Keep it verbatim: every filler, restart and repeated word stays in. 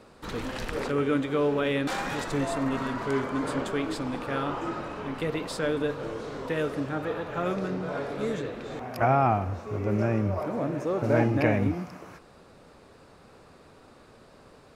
So we're going to go away and just do some little improvements and tweaks on the car and get it so that Dale can have it at home and use it. Ah, the name. Oh, I thought the name, name game.